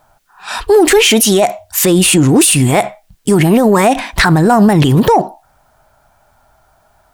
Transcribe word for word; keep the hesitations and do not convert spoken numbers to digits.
暮春时节，飞絮如雪，有人认为它们浪漫灵动。